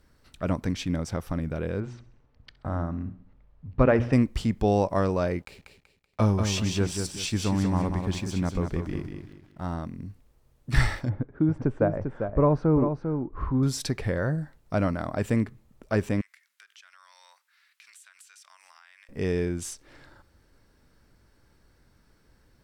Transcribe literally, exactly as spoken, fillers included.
I don't think she knows how funny that is. Um, but I think people are like, oh, oh she, she just, just, she's, she's only a model because she's a Nepo baby. baby. Um, who's to say? Who's to say? But also, but also, who's to care? I don't know. I think, I think the general consensus online is